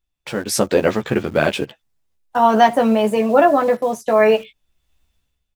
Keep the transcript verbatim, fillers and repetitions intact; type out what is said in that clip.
turned to something I never could have imagined. Oh, that's amazing. What a wonderful story.